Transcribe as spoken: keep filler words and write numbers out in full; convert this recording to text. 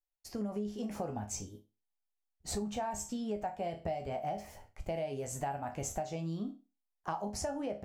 spoustu nových informací. Součástí je také P D F, které je zdarma ke stažení a obsahuje